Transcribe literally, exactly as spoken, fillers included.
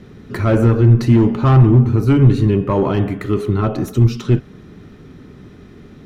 Kaiserin Theophanu persönlich in den Bau eingegriffen hat, ist umstritten.